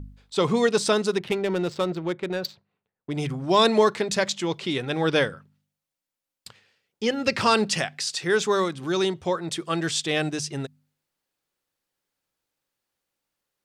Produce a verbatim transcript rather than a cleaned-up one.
So who are the sons of the kingdom and the sons of wickedness? We need one more contextual key, and then we're there. In the context, here's where it's really important to understand this in the